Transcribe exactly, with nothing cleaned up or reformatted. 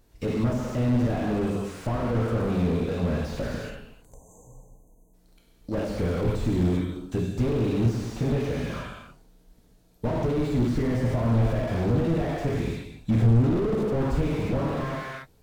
It must end that move farther from you than when it started. Let's go to the day's condition now. While days to experience the following effect of limited activity, you can move or take one act